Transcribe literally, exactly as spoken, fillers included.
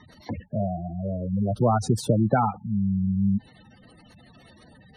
eh, nella tua sessualità mh,